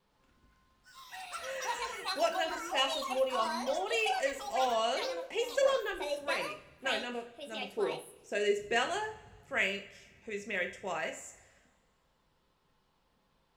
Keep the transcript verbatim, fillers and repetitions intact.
What number spouse is Morty on? Morty is on... He's still on number three. No, number number four. So there's Bella Frank, who's married twice.